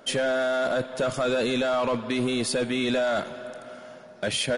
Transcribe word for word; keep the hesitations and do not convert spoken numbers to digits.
شاء اتخذ إلى ربه سبيلا. أشهد